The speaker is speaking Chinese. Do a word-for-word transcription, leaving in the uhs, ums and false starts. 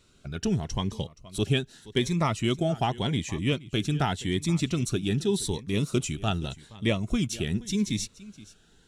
的重要窗口。昨天，北京大学光华管理学院、北京大学经济政策研究所联合举办了两会前经济